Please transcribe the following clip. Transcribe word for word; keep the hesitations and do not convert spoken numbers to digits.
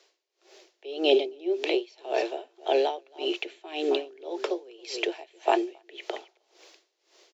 Being in a new place, however, allowed me to find new local ways to have fun with people.